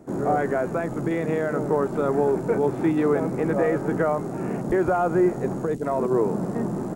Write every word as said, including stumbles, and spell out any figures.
All right, guys, thanks for being here, and of course, uh, we'll we'll see you in, in the days to come. Here's Ozzy. It's breaking all the rules.